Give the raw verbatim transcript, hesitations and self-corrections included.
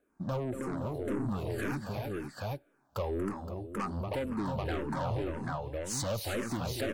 đau khổ của người khác, người khác cậu bằng con đường nào đó sẽ phải tìm cách